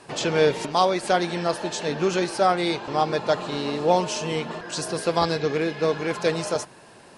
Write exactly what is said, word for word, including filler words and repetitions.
Uczymy w małej sali gimnastycznej, dużej sali. Mamy taki łącznik przystosowany do gry, do gry w tenisa.